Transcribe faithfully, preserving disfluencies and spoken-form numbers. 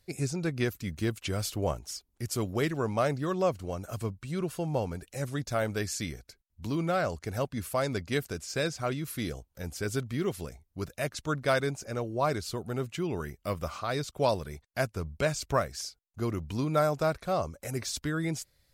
isn't a gift you give just once. It's a way to remind your loved one of a beautiful moment every time they see it. Blue Nile can help you find the gift that says how you feel and says it beautifully, with expert guidance and a wide assortment of jewelry of the highest quality at the best price. Go to Blue Nile dot com and experience